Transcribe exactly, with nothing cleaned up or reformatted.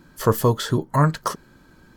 for folks who aren't cl-